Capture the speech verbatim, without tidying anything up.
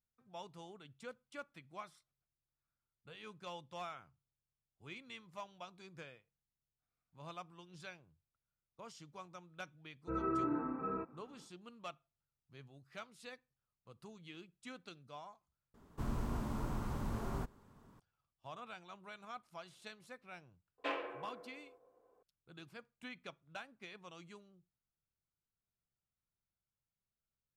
báo thù để chết chết thì Watts đã yêu cầu tòa hủy niêm phong bản tuyên thệ, và họ lập luận rằng có sự quan tâm đặc biệt của công chúng đối với sự minh bạch về vụ khám xét và thu giữ chưa từng có. Họ nói rằng ông Reinhart phải xem xét rằng báo chí đã được phép truy cập đáng kể vào nội dung